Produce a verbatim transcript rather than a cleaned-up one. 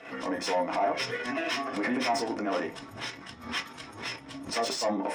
Or maybe so on higher. We can even cancel the melody. So that's just some of